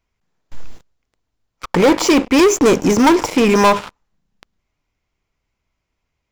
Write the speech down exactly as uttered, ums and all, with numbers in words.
включи песни из мультфильмов